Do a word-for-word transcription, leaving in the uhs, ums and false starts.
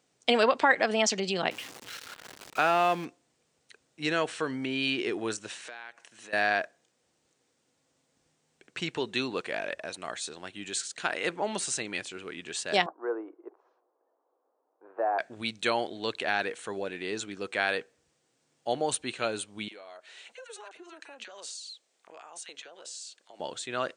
Anyway, what part of the answer did you like? Um, you know, for me, it was the fact that people do look at it as narcissism. Like you just kind of, almost the same answer as what you just said. Yeah. Really, it's that we don't look at it for what it is. We look at it almost because we are. And there's a lot of people that are kind of jealous. I'll say jealous almost. You know, like,